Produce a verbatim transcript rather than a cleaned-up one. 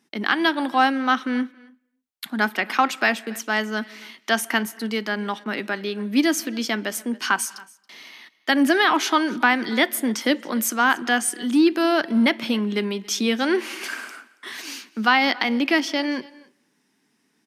in anderen Räumen machen oder auf der Couch beispielsweise. Das kannst du dir dann nochmal überlegen, wie das für dich am besten passt. Dann sind wir auch schon beim letzten Tipp, und zwar das liebe Napping limitieren, weil ein Nickerchen